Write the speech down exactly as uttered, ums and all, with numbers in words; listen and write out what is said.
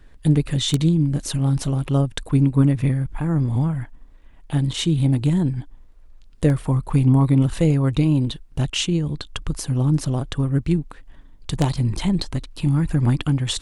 and because she deemed that Sir Launcelot loved Queen Guinevere paramour, and she him again. Therefore Queen Morgan le Fay ordained that shield to put Sir Launcelot to a rebuke, to that intent that King Arthur might understand